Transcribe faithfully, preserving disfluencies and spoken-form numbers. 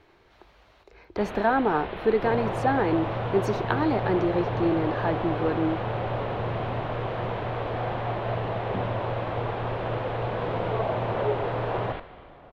Das Drama würde gar nicht sein, wenn sich alle an die Richtlinien halten würden.